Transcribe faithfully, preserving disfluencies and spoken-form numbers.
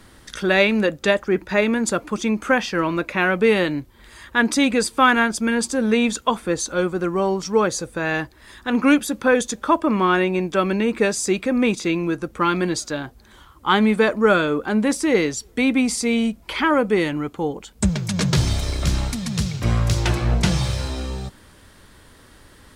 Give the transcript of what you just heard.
claim that debt repayments are putting pressure on the Caribbean. Antigua's finance minister leaves office over the Rolls-Royce affair, and groups opposed to copper mining in Dominica seek a meeting with the Prime Minister. I'm Yvette Rowe, and this is B B C Caribbean Report.